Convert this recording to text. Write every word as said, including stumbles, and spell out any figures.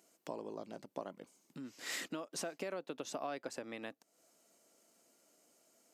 palvellaan näitä paremmin. Mm. No sä kerroit tuossa aikaisemmin, että